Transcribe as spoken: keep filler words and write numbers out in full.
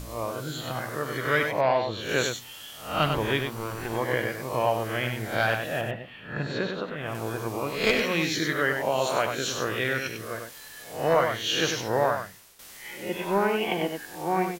Oh, this is uh, the Great Falls is just unbelievable if you look at it with all the rain we've had, and consistently unbelievable. Occasionally you see the Great Falls like this for a day or two, but boy, it's just roaring. It's roaring and it's roaring